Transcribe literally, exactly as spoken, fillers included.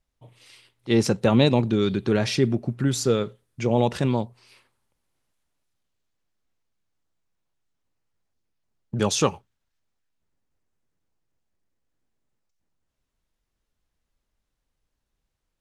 Et ça te permet donc de, de te lâcher beaucoup plus euh, durant l'entraînement. Bien sûr.